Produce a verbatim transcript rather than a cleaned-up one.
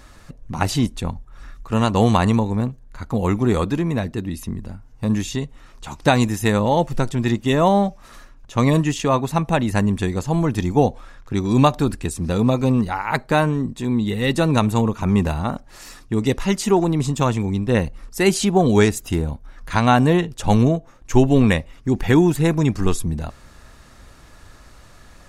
맛이 있죠. 그러나 너무 많이 먹으면 가끔 얼굴에 여드름이 날 때도 있습니다. 현주 씨 적당히 드세요. 부탁 좀 드릴게요. 정현주 씨하고 삼팔이사님 저희가 선물 드리고 그리고 음악도 듣겠습니다. 음악은 약간 좀 예전 감성으로 갑니다. 요게 팔칠오구님 신청하신 곡인데 세시봉 오에스티예요. 강하늘, 정우, 조봉래 요 배우 세 분이 불렀습니다.